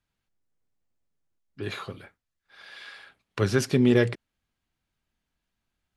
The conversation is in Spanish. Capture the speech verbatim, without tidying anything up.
Híjole. Pues es que mira,